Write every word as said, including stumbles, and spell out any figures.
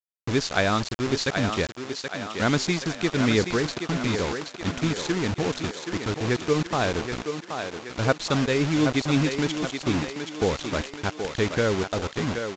This I answered with a second jet. Ramesses has given me a brace of hunting dogs and two Syrian horses because he has grown tired of them. Perhaps someday he will give me his mistress food, or like have to take her with other things.